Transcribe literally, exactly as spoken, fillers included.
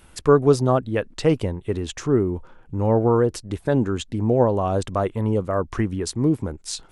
Vicksburg was not yet taken, it is true, nor were its defenders demoralized by any of our previous movements.